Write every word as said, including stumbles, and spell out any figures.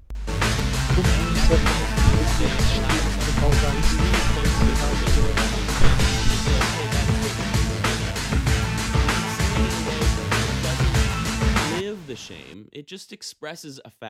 Live the shame. It just expresses a